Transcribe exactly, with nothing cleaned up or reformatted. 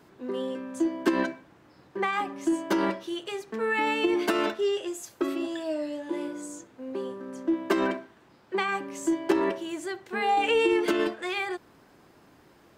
Meet Max, he is brave, he is fearless. Meet Max, he's a brave little